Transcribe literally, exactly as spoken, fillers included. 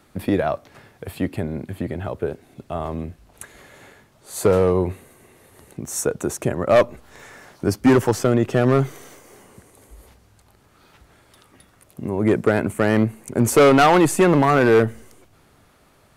feed out if you can if you can help it. Um, so let's set this camera up. This beautiful Sony camera. And we'll get Brant in frame. And so now when you see on the monitor,